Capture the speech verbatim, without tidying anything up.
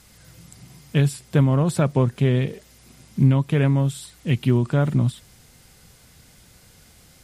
es temorosa porque no queremos equivocarnos.